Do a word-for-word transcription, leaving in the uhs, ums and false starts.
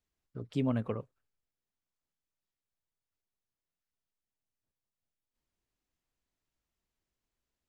তো কি মনে করো?